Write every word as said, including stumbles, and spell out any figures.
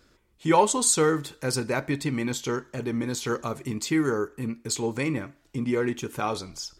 He also served as a deputy minister and a minister of interior in Slovenia in the early two thousands.